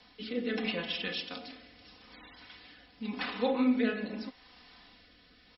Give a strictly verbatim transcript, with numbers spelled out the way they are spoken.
der Bücherstillstand. Die Gruppen werden in